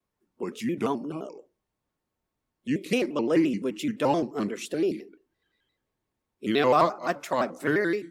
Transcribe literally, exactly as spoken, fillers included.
what you don't know. You can't believe what you don't understand. You know, I, I tried very